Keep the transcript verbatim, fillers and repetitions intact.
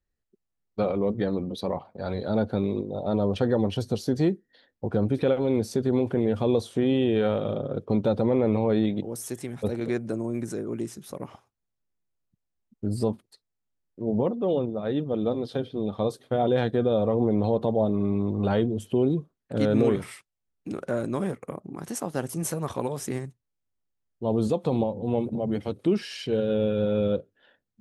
لا الواد جامد بصراحة. يعني أنا كان أنا بشجع مانشستر سيتي، وكان في كلام إن السيتي ممكن يخلص فيه. آه، كنت أتمنى إن هو يجي. هو السيتي بس محتاجة جدا وينج زي اوليسي بصراحة. بالظبط. وبرضه من اللعيبة اللي أنا شايف إن خلاص كفاية عليها كده، رغم إن هو طبعا لعيب أسطوري. اكيد آه، نوير. نوير. نو- آه نوير، اه مع تسعة وثلاثين سنة خلاص يعني. ما بالظبط، هم هم ما بيحطوش آه،